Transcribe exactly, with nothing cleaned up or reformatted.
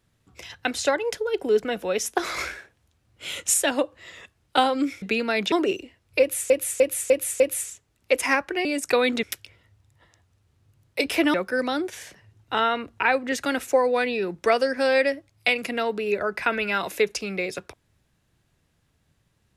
I'm starting to, like, lose my voice, though. So, um, be my zombie. It's, it's, it's, it's, it's, it's happening. Is going to, it Kenobi Joker month. Um, I'm just going to forewarn you, Brotherhood and Kenobi are coming out fifteen days apart.